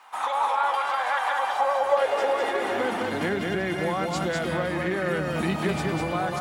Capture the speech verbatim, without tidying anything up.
And here's Dave Wannstedt right here, and he gets to relax.